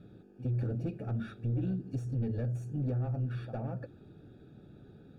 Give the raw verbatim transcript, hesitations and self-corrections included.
Die Kritik am Spiel ist in den letzten Jahren stark